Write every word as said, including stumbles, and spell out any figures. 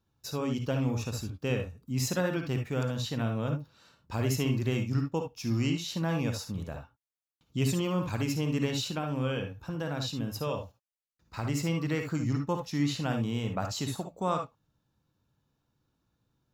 이 땅에 오셨을 때 이스라엘을 대표하는 신앙은 바리새인들의 율법주의 신앙이었습니다. 예수님은 바리새인들의 신앙을 판단하시면서 바리새인들의 그 율법주의 신앙이 마치 속과